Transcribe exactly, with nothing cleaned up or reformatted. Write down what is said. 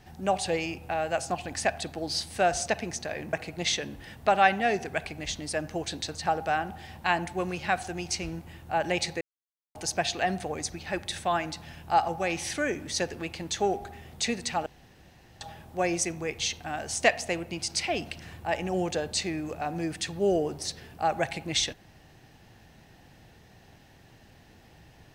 Not a, uh, that's not an acceptable first stepping stone, recognition, but I know that recognition is important to the Taliban, and when we have the meeting uh, later this year of the special envoys, we hope to find uh, a way through so that we can talk to the Taliban ways in which uh, steps they would need to take uh, in order to uh, move towards uh, recognition.